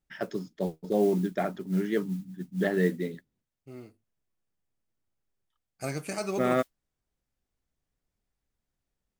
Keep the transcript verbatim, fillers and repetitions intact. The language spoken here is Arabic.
حتى التطور دي بتاع التكنولوجيا بتبهدل الدنيا. مم. انا كان في حد ف برضه